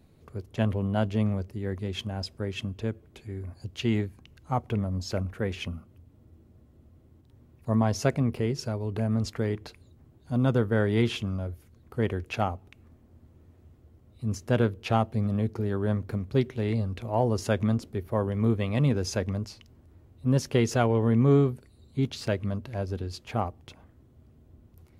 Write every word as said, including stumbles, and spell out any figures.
with gentle nudging with the irrigation aspiration tip to achieve optimum centration. For my second case, I will demonstrate another variation of crater chop. Instead of chopping the nuclear rim completely into all the segments before removing any of the segments, in this case I will remove each segment as it is chopped.